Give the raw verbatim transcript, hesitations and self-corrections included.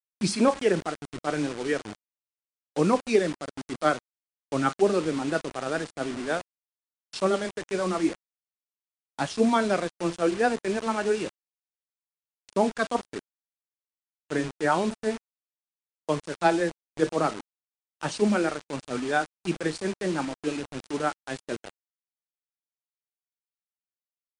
Y si no quieren participar en el gobierno o no quieren participar con acuerdos de mandato para dar estabilidad, solamente queda una vía. Asuman la responsabilidad de tener la mayoría. Son catorce frente a once concejales de por Ávila. Asuman la responsabilidad y presenten la moción de censura a este alcalde.